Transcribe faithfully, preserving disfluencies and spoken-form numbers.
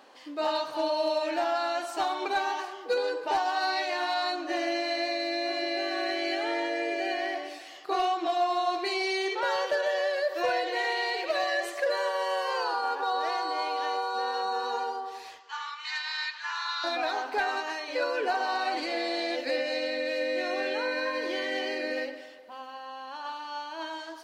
bajo la sombra d'un payande, como mi madre fue negra esclava, en la arca yo la llevé.